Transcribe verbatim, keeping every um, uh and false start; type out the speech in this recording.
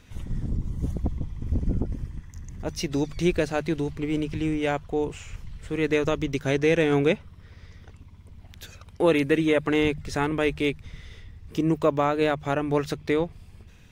अच्छी धूप ठीक है साथियों, धूप भी निकली हुई है, आपको सूर्य देवता भी दिखाई दे रहे होंगे। और इधर ये अपने किसान भाई के किन्नू का बाग है, आप फार्म बोल सकते हो।